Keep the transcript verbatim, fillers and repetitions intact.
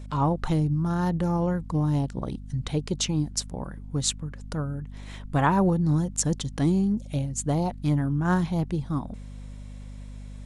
"I'll pay my dollar gladly and take a chance for it," whispered a third, "but I wouldn't let such a thing as that enter my happy home."